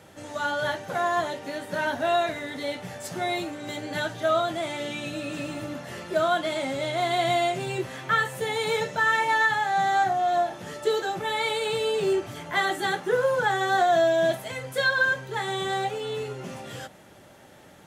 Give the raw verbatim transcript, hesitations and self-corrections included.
While I cried, cause I heard it screaming out your name, your name. I set fire to the rain as I threw us into a flame.